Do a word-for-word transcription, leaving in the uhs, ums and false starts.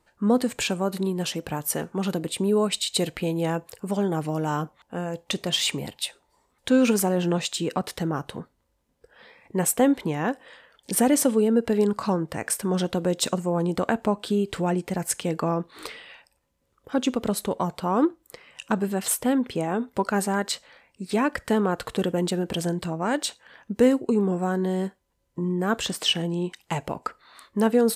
Motyw przewodni naszej pracy. Może to być miłość, cierpienie, wolna wola, yy, czy też śmierć. Tu już w zależności od tematu. Następnie zarysowujemy pewien kontekst. Może to być odwołanie do epoki, tła literackiego. Chodzi po prostu o to, aby we wstępie pokazać, jak temat, który będziemy prezentować, był ujmowany na przestrzeni epok. Nawiązując